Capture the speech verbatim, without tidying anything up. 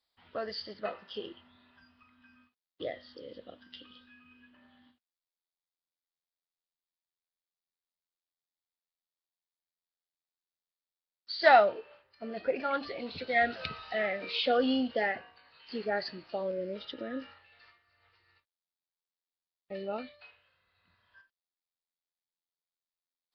Well, this is about the key. Yes, it is about the key. So, I'm going to quickly go onto Instagram and show you that so you guys can follow me on Instagram. There you are.